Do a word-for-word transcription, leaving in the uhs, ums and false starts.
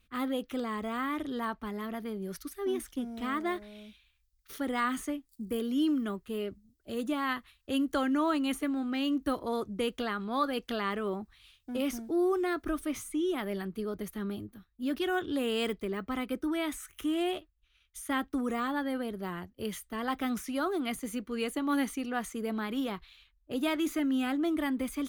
a declarar la palabra de Dios. ¿Tú sabías uh-huh. que cada frase del himno que ella entonó en ese momento o declamó, declaró, uh-huh. es una profecía del Antiguo Testamento? Y yo quiero leértela para que tú veas qué saturada de verdad está la canción, en ese, si pudiésemos decirlo así, de María. Ella dice: mi alma engrandece al